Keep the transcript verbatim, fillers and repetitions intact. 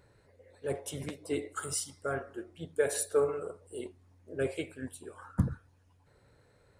L'activité principale de Pipestone est l'agriculture.